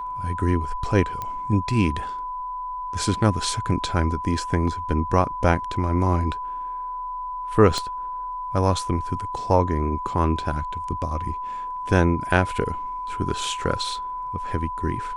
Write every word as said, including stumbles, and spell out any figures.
I agree with Plato. Indeed, this is now the second time that these things have been brought back to my mind. First, I lost them through the clogging contact of the body, then after, through the stress of heavy grief.